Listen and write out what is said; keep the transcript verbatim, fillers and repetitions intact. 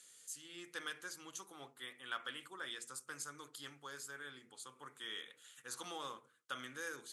sí te metes mucho como que en la película y estás pensando quién puede ser el impostor porque es como también de deducción